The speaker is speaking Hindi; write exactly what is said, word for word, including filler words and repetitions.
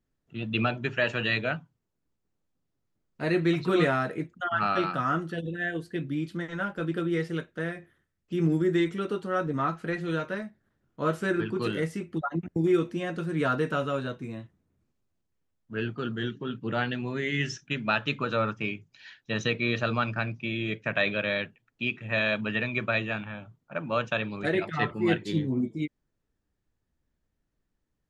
ये दिमाग भी फ्रेश हो जाएगा। अरे अच्छा बिल्कुल वो- यार, इतना आजकल हाँ। काम चल रहा है, उसके बीच में ना कभी कभी ऐसे लगता है कि मूवी देख लो तो थोड़ा दिमाग फ्रेश हो जाता है। और फिर कुछ बिल्कुल ऐसी पुरानी मूवी होती हैं तो फिर यादें ताज़ा हो जाती हैं। बिल्कुल बिल्कुल, पुराने मूवीज की बात ही कुछ और थी। जैसे कि सलमान खान की एक था टाइगर है, किक है, बजरंगी भाईजान है, अरे बहुत सारी मूवी थी, अरे अक्षय काफी कुमार अच्छी की। मूवी थी।